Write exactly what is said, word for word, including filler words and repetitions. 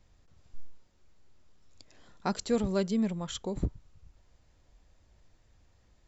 актер владимир машков